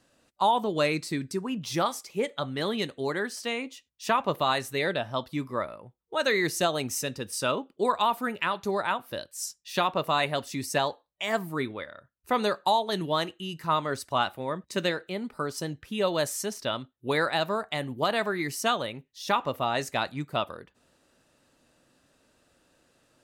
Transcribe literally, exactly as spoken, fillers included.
all the way to did we just hit a million orders stage? Shopify's there to help you grow. Whether you're selling scented soap or offering outdoor outfits, Shopify helps you sell everywhere. From their all-in-one e-commerce platform to their in-person P O S system, wherever and whatever you're selling, Shopify's got you covered.